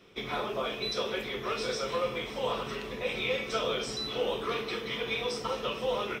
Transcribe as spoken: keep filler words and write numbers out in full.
Powered by Intel Pentium processor for only four hundred eighty-eight dollars. More great computer deals under four hundred dollars.